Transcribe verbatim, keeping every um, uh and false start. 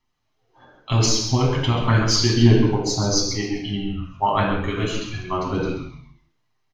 Es folgte ein Zivilprozess gegen ihn vor einem Gericht in Madrid.